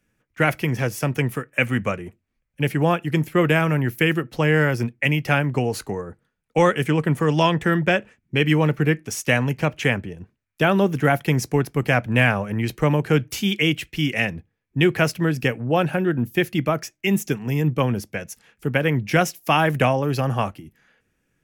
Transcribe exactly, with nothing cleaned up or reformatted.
DraftKings has something for everybody. And if you want, you can throw down on your favorite player as an anytime goal scorer. Or if you're looking for a long-term bet, maybe you want to predict the Stanley Cup champion. Download the DraftKings Sportsbook app now and use promo code T H P N. New customers get one hundred fifty bucks instantly in bonus bets for betting just five dollars on hockey.